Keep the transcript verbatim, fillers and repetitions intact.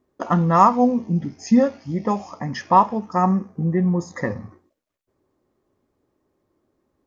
an Nahrung induziert jedoch ein Sparprogramm in den Muskeln.